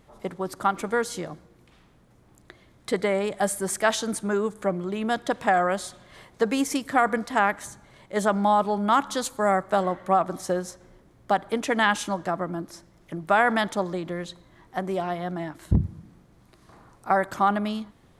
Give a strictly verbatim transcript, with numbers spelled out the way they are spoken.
It was controversial. Today, as discussions move from Lima to Paris, the B C carbon tax is a model not just for our fellow provinces, but international governments, environmental leaders, and the I M F. Our economy